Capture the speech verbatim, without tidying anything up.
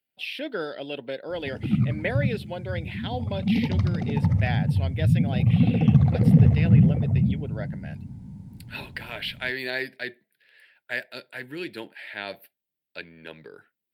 sugar a little bit earlier, and Mary is wondering how much sugar is bad. So I'm guessing, like, what's the daily limit that you would recommend? Oh gosh, I mean, I I I I really don't have a number.